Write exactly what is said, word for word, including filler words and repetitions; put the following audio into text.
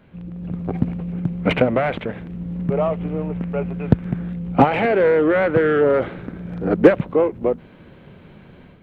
Mister Ambassador. Good afternoon, Mister President. I had a rather uh, difficult but